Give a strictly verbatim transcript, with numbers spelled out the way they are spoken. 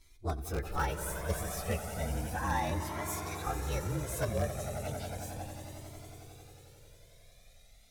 Once or twice, Missus Strickland's eyes rested on him somewhat anxiously.